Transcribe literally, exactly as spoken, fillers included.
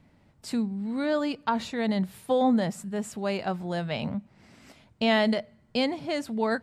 to really usher in in fullness this way of living. And in his work